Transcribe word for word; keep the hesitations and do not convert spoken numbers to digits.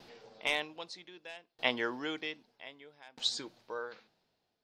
And once you do that, and you're rooted, and you have super